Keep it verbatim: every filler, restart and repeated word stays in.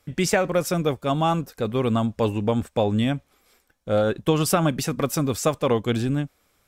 пятьдесят процентов команд, которые нам по зубам вполне. То же самое пятьдесят процентов со второй корзины.